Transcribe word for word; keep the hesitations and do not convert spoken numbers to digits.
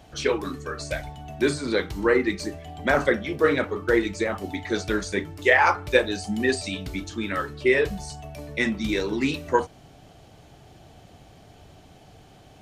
children for a second. This is a great example. Matter of fact, you bring up a great example because there's a gap that is missing between our kids and the elite performers.